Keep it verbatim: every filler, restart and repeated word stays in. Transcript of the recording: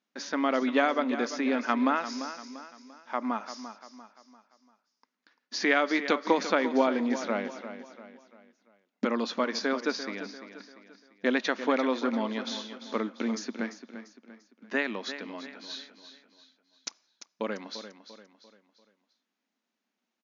se maravillaban y decían, jamás, jamás se ha visto cosa igual en Israel. Pero los fariseos decían, él echa fuera a los demonios por el príncipe de los demonios. Oremos.